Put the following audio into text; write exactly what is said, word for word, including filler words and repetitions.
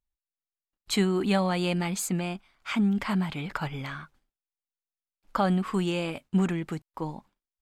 주 여호와의 말씀에 한 가마를 걸라. 건 후에 물을 붓고